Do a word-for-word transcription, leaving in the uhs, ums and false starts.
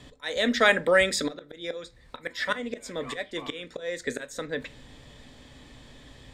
I am trying to bring some other videos. I've been trying to get some objective gameplays because that's something